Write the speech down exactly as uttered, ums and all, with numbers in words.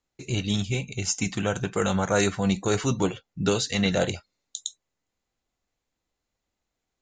El Inge es titular del programa radiofónico de fútbol, Dos en el área.